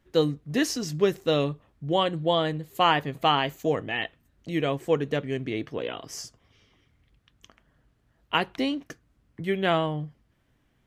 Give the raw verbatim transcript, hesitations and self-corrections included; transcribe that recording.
the this is with the one one five and five format, you know, for the W N B A playoffs. I think, you know,